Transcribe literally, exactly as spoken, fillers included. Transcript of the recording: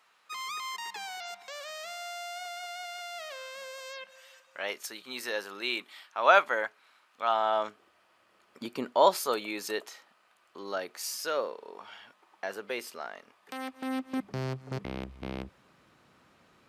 right? So you can use it as a lead. However, um, you can also use it like so, as a bass line.